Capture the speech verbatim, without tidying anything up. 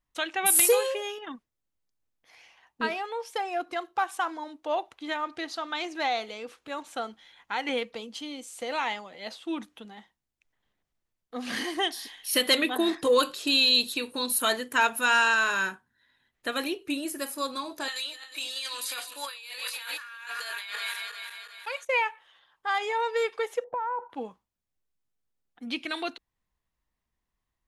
Só ele tava bem Sim. novinho. Aí eu não sei, eu tento passar a mão um pouco, porque já é uma pessoa mais velha. Aí eu fico pensando, ah, de repente, sei lá, é, é surto, né? Você até me Mas- contou que, que o console tava, tava limpinho. Você até falou, não, tá limpinho, não tinha poeira, não tinha nada, né? Pois é. Aí ela veio com esse papo de que não botou.